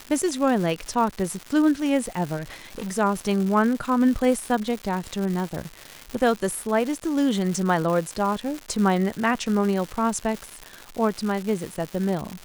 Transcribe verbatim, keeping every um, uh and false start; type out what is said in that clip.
Missus Roylake talked as fluently as ever, exhausting one commonplace subject after another, without the slightest allusion to my lord's daughter, to my matrimonial prospects, or to my visits at the mill.